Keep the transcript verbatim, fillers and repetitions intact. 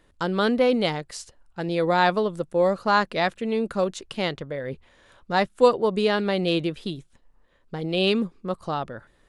On Monday next, on the arrival of the four o'clock afternoon coach at Canterbury, my foot will be on my native heath, my name Micawber.